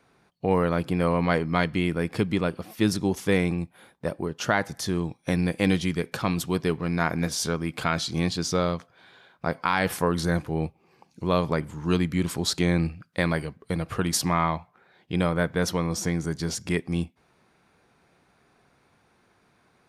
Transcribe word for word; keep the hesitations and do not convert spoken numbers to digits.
or like, you know, it might might be like could be like a physical thing that we're attracted to, and the energy that comes with it we're not necessarily conscientious of. Like I, for example, love like really beautiful skin and like a and a pretty smile. You know, that that's one of those things that just get me.